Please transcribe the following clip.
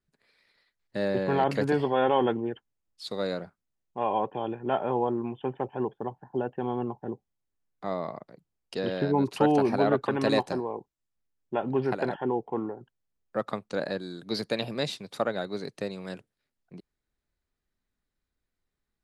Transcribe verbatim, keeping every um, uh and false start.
يكون آه العدد كانت دي صغيرة ولا كبيرة؟ صغيرة. اه اه طالع. لا هو المسلسل حلو بصراحة، في حلقات ياما منه حلو. اه ك- انا والسيزون اتفرجت على اتنين الحلقة الجزء رقم التاني منه ثلاثة. حلو أوي. لا الجزء التاني الحلقة حلو كله يعني. رقم تل... الجزء التاني ماشي، نتفرج على الجزء التاني وماله.